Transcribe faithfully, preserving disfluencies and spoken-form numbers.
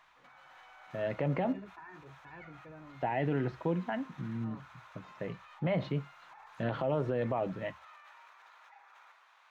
آه كام كام؟ كده تعادل تعادل كده انا وانت. تعادل السكور يعني. امم اه. ماشي. آه خلاص زي بعض يعني.